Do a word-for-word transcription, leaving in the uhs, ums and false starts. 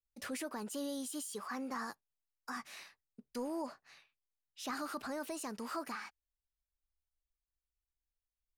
图书馆借阅一些喜欢的啊读物，然后和朋友分享读后感。